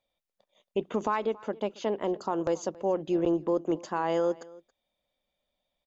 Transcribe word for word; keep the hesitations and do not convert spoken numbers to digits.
It provided protection and convoy support during both Mikhail Kh.